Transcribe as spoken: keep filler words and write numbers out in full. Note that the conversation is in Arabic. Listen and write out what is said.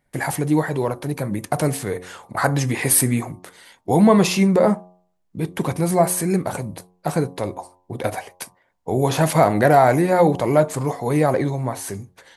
في الحفله دي واحد ورا التاني كان بيتقتل في، ومحدش بيحس بيهم. وهم ماشيين بقى، بنته كانت نازله على السلم، اخد اخدت طلقه واتقتلت. هو شافها قام جرى عليها وطلعت في الروح وهي على ايده هم على السلم.